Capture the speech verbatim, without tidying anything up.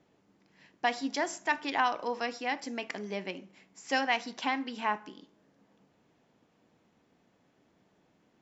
But he just stuck it out over here to make a living, so that he can be happy.